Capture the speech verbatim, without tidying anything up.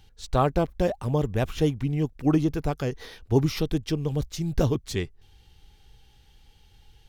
স্টার্টআপটায় আমার ব্যবসায়িক বিনিয়োগ পড়ে যেতে থাকায় ভবিষ্যতের জন্য আমার চিন্তা হচ্ছে।